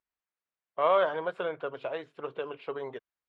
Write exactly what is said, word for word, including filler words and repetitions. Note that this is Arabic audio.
آه، يعني مثلًا أنت مش عايز تروح تعمل shopping